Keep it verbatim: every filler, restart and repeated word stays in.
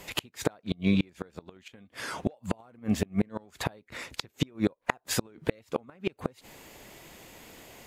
to kickstart your New Year's resolution, what vitamins and minerals take to feel your absolute best, or maybe a question